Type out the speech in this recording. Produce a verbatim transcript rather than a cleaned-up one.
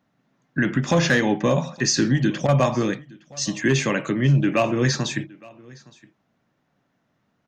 Le plus proche aéroport est celui de Troyes-Barberay, situé sur la commune de Barberay-Saint-Sulp.